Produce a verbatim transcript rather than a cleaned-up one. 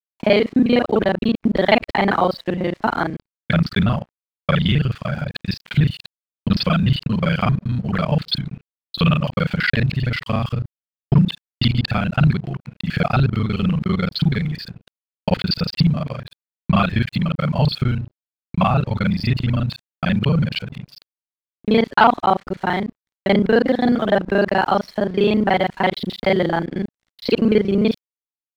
helfen wir oder bieten direkt eine Ausfüllhilfe an. Ganz genau. Barrierefreiheit ist Pflicht. Und zwar nicht nur bei Rampen oder Aufzügen, sondern auch bei verständlicher Sprache und digitalen Angeboten, die für alle Bürgerinnen und Bürger zugänglich sind. Oft ist das Teamarbeit. Mal hilft jemand beim Ausfüllen, mal organisiert jemand einen Dolmetscherdienst. Mir ist auch aufgefallen, wenn Bürgerinnen oder Bürger aus Versehen bei der falschen Stelle landen, schicken wir sie nicht